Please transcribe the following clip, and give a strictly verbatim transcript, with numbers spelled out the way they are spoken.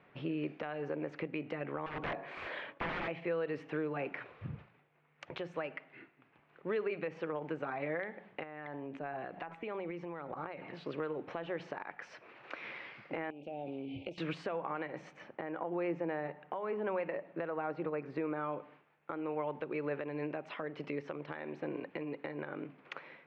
he does, and this could be dead wrong, but I feel it is through like just like really visceral desire, and uh, that's the only reason we're alive. This was we're little pleasure sacks, and um, it's just so honest, and always in a always in a way that that allows you to like zoom out on the world that we live in, and that's hard to do sometimes, and and and um,